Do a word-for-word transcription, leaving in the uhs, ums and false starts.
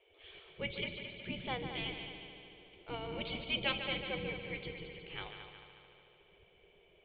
which is presented, uh, which is deducted from your purchases account.